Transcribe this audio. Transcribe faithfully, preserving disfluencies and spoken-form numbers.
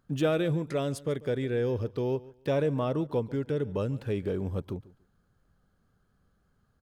જ્યારે હું ટ્રાન્સફર કરી રહ્યો હતો ત્યારે મારું કોમ્પ્યુટર બંધ થઈ ગયું હતું.